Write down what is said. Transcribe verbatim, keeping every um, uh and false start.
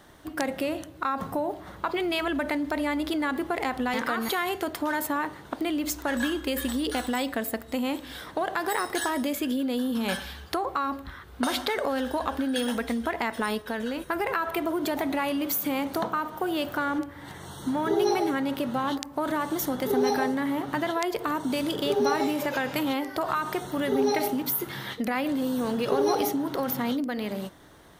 करके आपको अपने नेवल बटन पर यानी कि नाभि पर अप्लाई करना है। आप चाहे तो थोड़ा सा अपने लिप्स पर भी देसी घी अप्लाई कर सकते हैं। और अगर आपके पास देसी घी नहीं है तो आप मस्टर्ड ऑयल को अपने नेवल बटन पर अप्लाई कर लें। अगर आपके बहुत ज़्यादा ड्राई लिप्स हैं तो आपको ये काम मॉर्निंग में नहाने के बाद और रात में सोते समय करना है। अदरवाइज आप डेली एक बार भी ऐसा करते हैं तो आपके पूरे विंटर्स लिप्स ड्राई नहीं होंगे और वो स्मूथ और शाइनी बने रहेंगे।